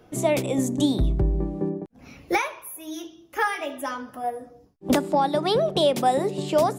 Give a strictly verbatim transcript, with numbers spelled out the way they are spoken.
Answer is D. Let's see third example. The following table shows